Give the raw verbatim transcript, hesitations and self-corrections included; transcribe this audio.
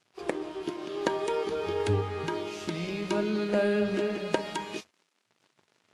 Shri Vallabh